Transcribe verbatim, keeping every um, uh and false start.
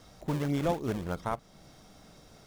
คุณยังมีโรคอื่นอีกเหรอครับ